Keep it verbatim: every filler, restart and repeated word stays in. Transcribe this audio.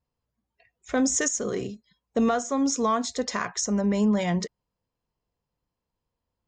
From Sicily, the Muslims launched attacks on the mainland